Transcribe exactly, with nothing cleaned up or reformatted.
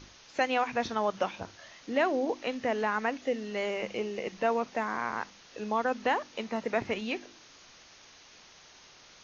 ثانيه واحده عشان اوضح لك. لو انت اللي عملت الدواء بتاع المرض ده انت هتبقى فقير،